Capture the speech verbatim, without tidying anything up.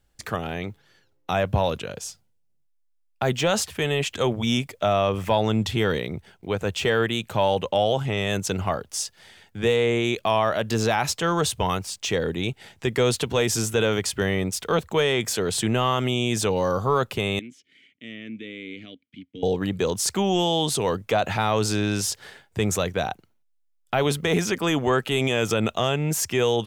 crying. I apologize. I just finished a week of volunteering with a charity called All Hands and Hearts. They are a disaster response charity that goes to places that have experienced earthquakes or tsunamis or hurricanes, and they help people rebuild schools or gut houses, things like that. I was basically working as an unskilled